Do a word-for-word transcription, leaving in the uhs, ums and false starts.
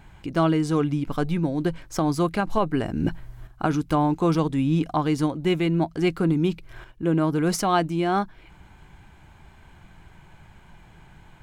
dans les eaux libres du monde sans aucun problème. Ajoutant qu'aujourd'hui, en raison d'événements économiques, le nord de l'océan Indien